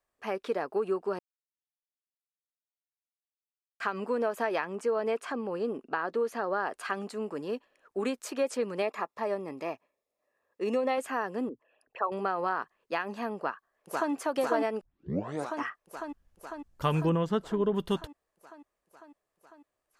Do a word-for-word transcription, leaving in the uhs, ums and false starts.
밝히라고 요구하였다. 감군어사 양지원의 참모인 마도사와 장중군이 우리 측의 질문에 답하였는데 의논할 사항은 병마와 양향과 선척에 관한 것이었다. 감군어사 측으로부터